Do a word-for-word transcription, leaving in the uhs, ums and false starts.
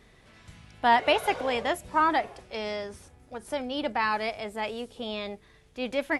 But basically this product is, what's so neat about it is that you can do different